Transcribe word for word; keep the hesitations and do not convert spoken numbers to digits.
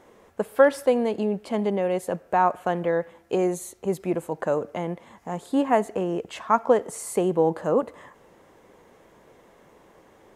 The first thing that you tend to notice about Thunder is his beautiful coat, and uh, he has a chocolate sable coat.